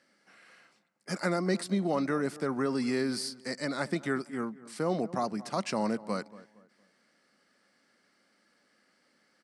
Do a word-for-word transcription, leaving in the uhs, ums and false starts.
And, and that makes me wonder if there really is, and I think your, your film will probably touch on it, but